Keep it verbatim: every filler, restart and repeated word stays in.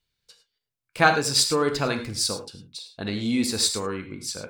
Kat is a storytelling consultant and a user story researcher.